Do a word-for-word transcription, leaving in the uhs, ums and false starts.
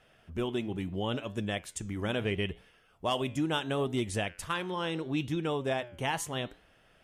The building will be one of the next to be renovated. While we do not know the exact timeline, we do know that Gaslamp